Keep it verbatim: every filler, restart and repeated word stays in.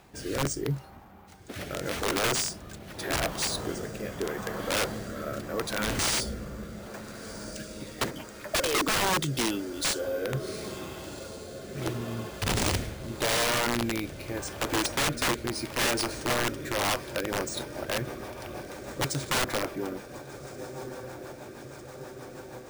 See, I see. I'm gonna play this. Taps, because I can't do anything with that. Uh, no attacks. What are you going to do, sir? Dawn, he casts Puppy's Hunt because he has a four drop that he wants to play. What's a four drop you want?